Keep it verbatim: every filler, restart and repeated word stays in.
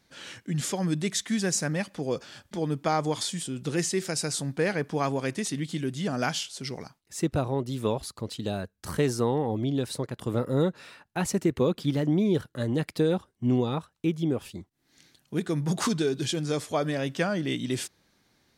une forme d'excuse à sa mère pour, pour ne pas avoir su se dresser face à son père et pour avoir été, c'est lui qui le dit, un lâche ce jour-là. Ses parents divorcent quand il a treize ans, en dix-neuf cent quatre-vingt-un. À cette époque, il admire un acteur noir, Eddie Murphy. Oui, comme beaucoup de, de jeunes Afro-Américains, il est, il est